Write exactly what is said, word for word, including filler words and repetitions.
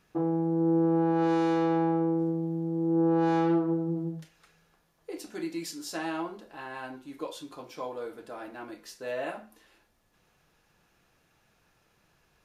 It's a pretty decent sound, and you've got some control over dynamics there.